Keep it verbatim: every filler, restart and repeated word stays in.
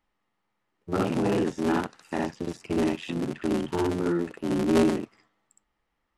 Motorway is not the fastest connection between Hamburg and Munich.